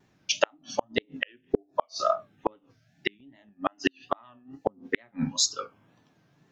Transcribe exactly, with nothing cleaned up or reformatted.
stammt von dem Elbhochwasser, vor denen man sich warnen und bergen musste.